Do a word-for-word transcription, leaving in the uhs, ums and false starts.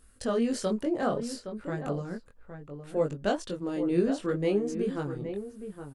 Tell you something else, cried the lark, for the best of my news remains behind.